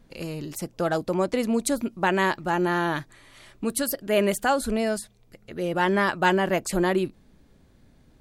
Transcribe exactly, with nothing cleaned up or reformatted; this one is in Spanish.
el sector automotriz. Muchos van a, van a, muchos de, en Estados Unidos eh, van a, van a reaccionar y